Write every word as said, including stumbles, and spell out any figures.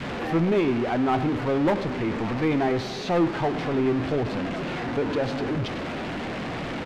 For me, and I think for a lot of people, the V and A is so culturally important that just